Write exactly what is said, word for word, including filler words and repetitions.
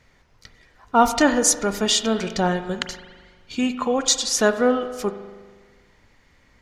After his professional retirement, he coached several football